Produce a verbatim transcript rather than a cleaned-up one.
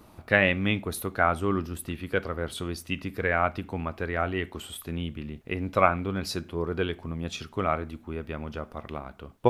H e M in questo caso lo giustifica attraverso vestiti creati con materiali ecosostenibili, entrando nel settore dell'economia circolare di cui abbiamo già parlato.